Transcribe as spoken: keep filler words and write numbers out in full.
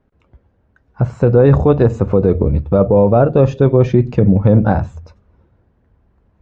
از صدای خود استفاده کنید و باور داشته باشید که مهم است.